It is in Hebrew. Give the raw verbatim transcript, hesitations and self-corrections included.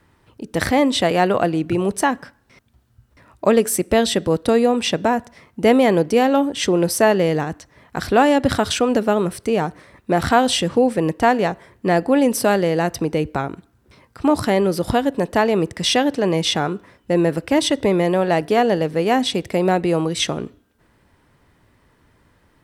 ייתכן שהיה לו אליבי מוצק. אולג סיפר שבאותו יום שבת, דמיאן הודיע לו שהוא נוסע לאילת, אך לא היה בכך שום דבר מפתיע, מאחר שהוא ונטליה נהגו לנסוע לאילת מדי פעם. כמו כן, הוא זוכר את נטליה מתקשרת לנאשם, ומבקשת ממנו להגיע ללוויה שהתקיימה ביום ראשון.